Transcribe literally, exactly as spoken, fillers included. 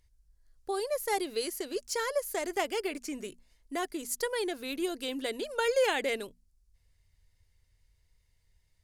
పోయినసారి వేసవి చాలా సరదాగా గడిచింది. నాకు ఇష్టమైన వీడియో గేమ్లన్నీ మళ్ళీ ఆడాను.